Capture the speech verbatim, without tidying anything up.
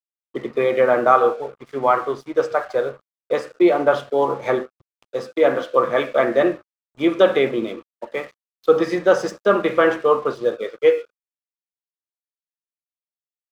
it created and all. If you want to see the structure, sp underscore help, sp underscore help, and then give the table name. Okay, so this is the system defined stored procedure case. Okay,